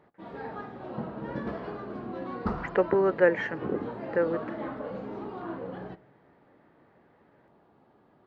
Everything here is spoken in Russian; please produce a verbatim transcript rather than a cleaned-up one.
Что было дальше, Давыд?